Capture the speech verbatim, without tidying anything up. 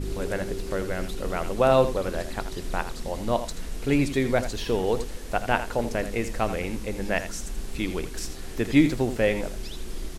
employee benefits programs around the world, whether they're captive backed or not. Please do rest assured that that content is coming in the next few weeks. The beautiful thing